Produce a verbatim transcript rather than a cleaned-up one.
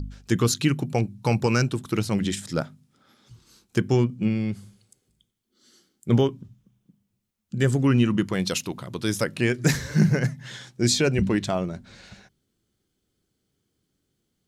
tylko z kilku komponentów, które są gdzieś w tle. Typu, mm, no bo ja w ogóle nie lubię pojęcia sztuka, bo to jest takie, to jest średnio policzalne.